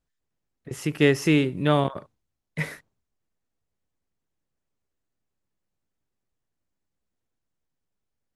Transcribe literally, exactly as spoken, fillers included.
Así que sí, no.